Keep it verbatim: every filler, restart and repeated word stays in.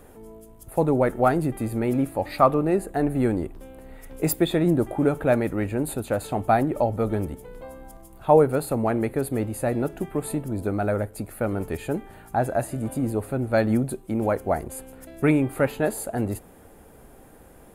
For the white wines, it is mainly for Chardonnays and Viognier, especially in the cooler climate regions such as Champagne or Burgundy. However, some winemakers may decide not to proceed with the malolactic fermentation, as acidity is often valued in white wines, bringing freshness and